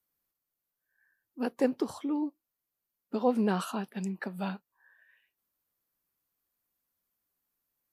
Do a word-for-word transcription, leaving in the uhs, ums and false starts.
ואתם תוכלו ברוב נחת, אני מקווה,